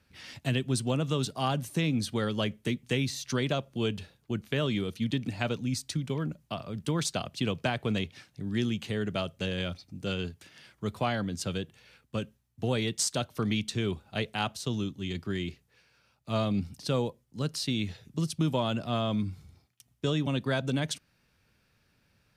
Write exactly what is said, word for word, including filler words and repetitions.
And it was one of those odd things where, like, they, they straight up would would fail you if you didn't have at least two door uh, door stops. You know, back when they, they really cared about the uh, the requirements of it. But boy, it stuck for me too. I absolutely agree. Um, so let's see. Let's move on. Um, Bill, you want to grab the next?